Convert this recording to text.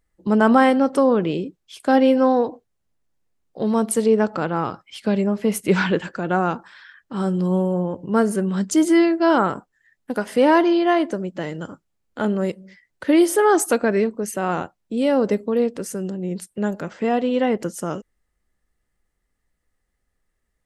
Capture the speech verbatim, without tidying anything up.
まあ、名前の通り、光のお祭りだから、光のフェスティバルだから、あのー、まず街中が、なんかフェアリーライトみたいな、あの、クリスマスとかでよくさ、家をデコレートするのに、なんかフェアリーライトさ、